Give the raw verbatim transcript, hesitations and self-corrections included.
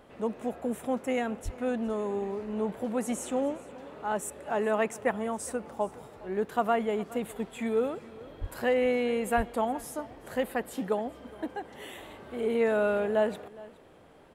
Donc pour confronter un petit peu nos, nos propositions à, à leur expérience propre. Le travail a été fructueux, très intense, très fatigant. Et euh, là,